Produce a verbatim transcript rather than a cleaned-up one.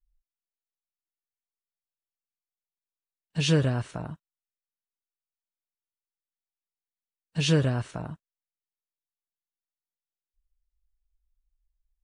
Żyrafa. Żyrafa.